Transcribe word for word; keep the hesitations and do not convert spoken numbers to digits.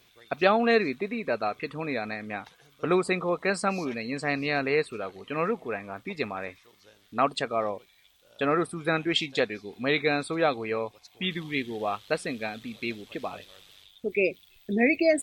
အပြောင်းလဲတွေတိတိတသာဖြစ်ထွန်းနေတာနဲ့အမျှဘလို့စိန်ခေါ်ကဲဆန်းမှုတွေနဲ့ရင်ဆိုင်နေရလဲဆိုတာကိုကျွန်တော်တို့ကိုယ်တိုင်ကသိကြပါတယ်နောက်တစ်ချက်ကတော့ကျွန်တော်တို့စူးစမ်းတွေ့ရှိချက်တွေကိုအမေရိကန်အစိုးရကိုရောပြည်သူတွေကိုပါသက်ဆိုင်ကအသိပေးဖို့ဖြစ်ပါတယ်ဟုတ်ကဲ့အမေရိကန်